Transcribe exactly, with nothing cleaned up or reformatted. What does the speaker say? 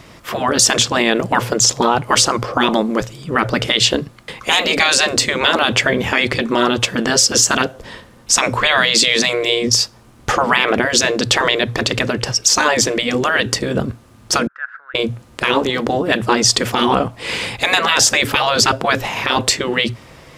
for essentially an orphan slot or some problem with the replication. And he goes into monitoring. How you could monitor this is set up some queries using these parameters and determine a particular size and be alerted to them. So definitely valuable advice to follow. And then lastly, he follows up with how to re